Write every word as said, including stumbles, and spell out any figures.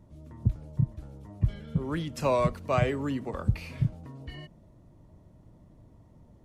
Retalk by Rework.